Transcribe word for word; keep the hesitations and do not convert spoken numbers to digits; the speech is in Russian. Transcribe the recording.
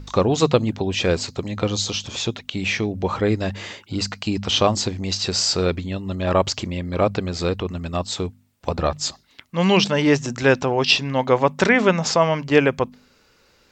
Каруза там не получается, то мне кажется, что все-таки еще у Бахрейна есть какие-то шансы вместе с Объединенными Арабскими Эмиратами за эту номинацию подраться. Ну, нужно ездить для этого очень много в отрывы на самом деле,